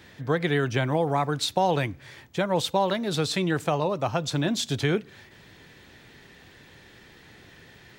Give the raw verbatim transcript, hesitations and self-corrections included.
Brigadier General Robert Spalding. General Spalding is a senior fellow at the Hudson Institute.